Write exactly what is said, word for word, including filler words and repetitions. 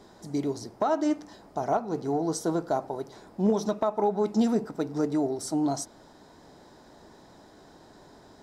С березы падает, пора гладиолуса выкапывать. Можно попробовать не выкопать гладиолуса у нас.